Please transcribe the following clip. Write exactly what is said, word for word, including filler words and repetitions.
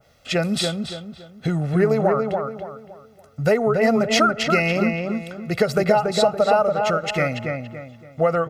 who really weren't. They were in the church game because they got something out of the church game. Whether